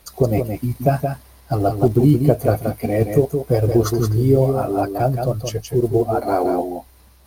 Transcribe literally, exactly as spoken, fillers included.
konektita al la publika trafikreto per buslinio al la kantonĉefurbo Araŭo.